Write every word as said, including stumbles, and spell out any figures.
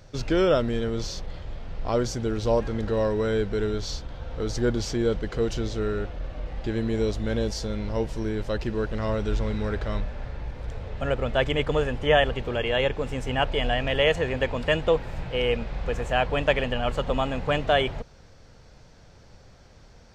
It was good. I mean, it was obviously the result didn't go our way, but it was it was good to see that the coaches are giving me those minutes, and hopefully if I keep working hard, there's only more to come. Bueno, le preguntaba a Kimi cómo se sentía de la titularidad ayer con Cincinnati en la M L S, se siente contento, eh, pues se da cuenta que el entrenador está tomando en cuenta y